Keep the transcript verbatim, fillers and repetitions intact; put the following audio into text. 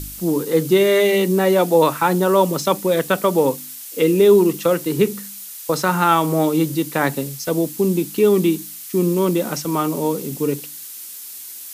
sappo e jeenayaɓo ha nyalawma sappo e tatoɓo e lewru colte hik ko saha mo yejjitake sabu pundi kewndi cunnode asaman o e gurek